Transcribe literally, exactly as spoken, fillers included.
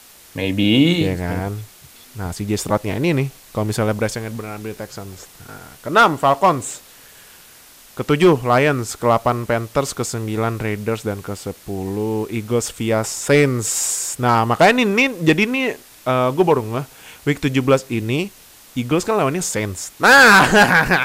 Maybe. Iya kan. Nah, C J Stroud-nya ini nih, kalau misalnya Bryce Young beneran ambil Texans. Nah, keenam Falcons. Ketujuh Lions, kedelapan Panthers, kesembilan Raiders, dan kesepuluh Eagles via Saints. Nah, makanya ini, ini jadi ini uh, gue baru nggak week tujuh belas ini Eagles kan lawannya Saints. Nah,